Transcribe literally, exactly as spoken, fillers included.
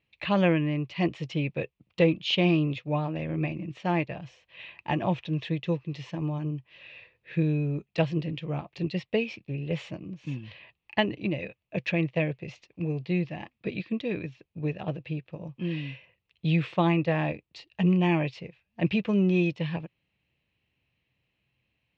colour and intensity, but don't change while they remain inside us. And often through talking to someone who doesn't interrupt and just basically listens. Mm. And, you know, a trained therapist will do that, but you can do it with, with other people. Mm. You find out a narrative, and people need to have